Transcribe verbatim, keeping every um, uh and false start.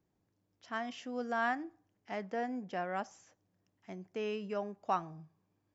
Chen Su Lan Adan and Tay Yong Kwang